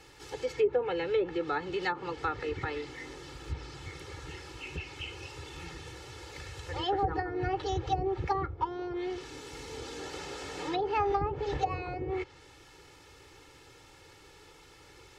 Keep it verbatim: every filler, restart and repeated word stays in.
At least dito malamig, di ba? Hindi na ako magpapaypay. Ay, huwag na chicken kain. May sana chicken.